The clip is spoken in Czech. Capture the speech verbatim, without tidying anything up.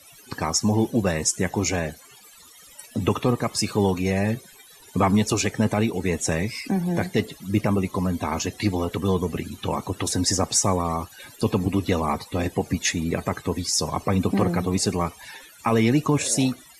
odkaz mohl uvést, jakože doktorka psychologie vám něco řekne tady o věcech, mm-hmm. tak teď by tam byly komentáře, ty vole, to bylo dobrý, to jako to jsem si zapsala, toto budu dělat, to je popičí a tak to víš co. A paní doktorka mm. to vysvětla. Ale jelikož si